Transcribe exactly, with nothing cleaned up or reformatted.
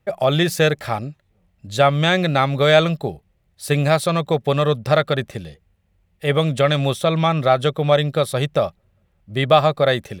ଅଲି ଶେର୍ ଖାନ୍, ଜାମ୍ୟାଙ୍ଗ୍ ନାମ୍‌ଗୟାଲ୍‌ଙ୍କୁ ସିଂହାସନକୁ ପୁନରୁଦ୍ଧାର କରିଥିଲେ ଏବଂ ଜଣେ ମୁସଲମାନ ରାଜକୁମାରୀଙ୍କ ସହିତ ବିବାହ କରାଇଥିଲେ ।